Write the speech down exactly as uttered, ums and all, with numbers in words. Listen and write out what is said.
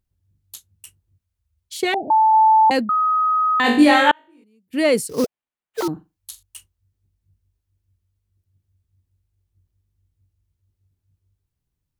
Ṣé àbí arábìnrin Grace Olúṣọ̀nà?